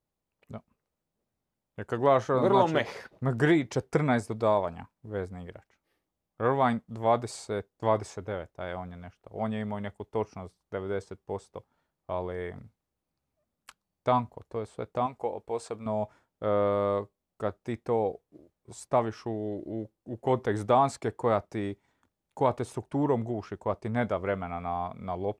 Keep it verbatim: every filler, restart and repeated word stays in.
Da. Jer kad gledaš, vrlo znači, meh. McGree četrnaest dodavanja, vezni igrač. Irvine dvadeset, dvadeset devet, a je on je nešto. On je imao neku točnost devedeset posto, ali tanko, to je sve tanko, posebno e, kad ti to staviš u, u, u kontekst Danske koja ti koja te strukturom guši, koja ti ne da vremena na, na loptu.